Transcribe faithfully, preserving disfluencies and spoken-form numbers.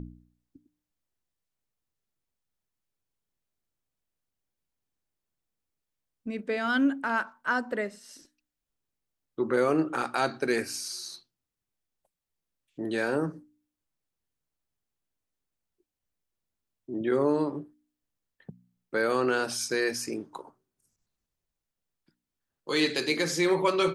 Mi peón a A tres. Tu peón a A tres. Ya. Yo, peón a C cinco. Oye, ¿te tinca si seguimos jugando